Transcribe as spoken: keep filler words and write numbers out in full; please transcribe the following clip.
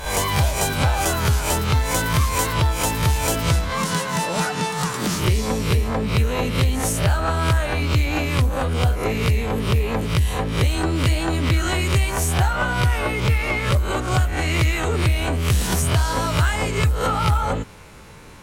День, день, білий день, вставай, іди у поклади в гінь. День, день, білий день, вставай, іди у поклади в гінь. Вставай, дівко.